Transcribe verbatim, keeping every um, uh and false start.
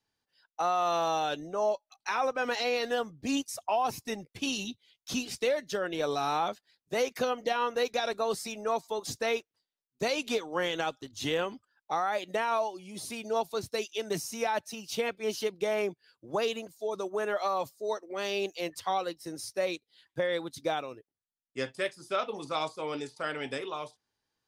Uh, no, Alabama A and M beats Austin Peay, keeps their journey alive. They come down. They got to go see Norfolk State. They get ran out the gym. All right, now you see Norfolk State in the C I T championship game, waiting for the winner of Fort Wayne and Tarleton State. Perry, what you got on it? Yeah, Texas Southern was also in this tournament. They lost